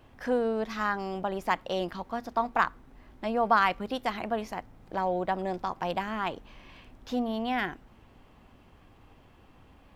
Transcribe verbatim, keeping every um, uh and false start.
คือทางบริษัทเองเขาก็จะต้องปรับนโยบายเพื่อที่จะให้บริษัทเราดำเนินต่อไปได้ทีนี้เนี่ย